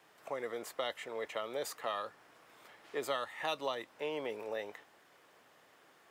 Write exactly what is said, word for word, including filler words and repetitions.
point of inspection, which on this car is our headlight aiming link.